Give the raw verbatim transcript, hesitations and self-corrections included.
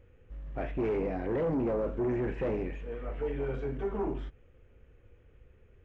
Parce qu'à l'Aisne, il y avait plusieurs feuilles. Et la feuille de Sainte-Croix.